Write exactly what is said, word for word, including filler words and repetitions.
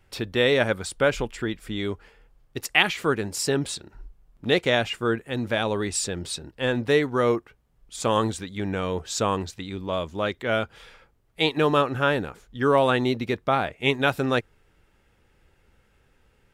Today I have a special treat for you. It's Ashford and Simpson, Nick Ashford and Valerie Simpson. And they wrote songs that you know, songs that you love, like uh, Ain't No Mountain High Enough, You're All I Need to Get By, Ain't Nothing Like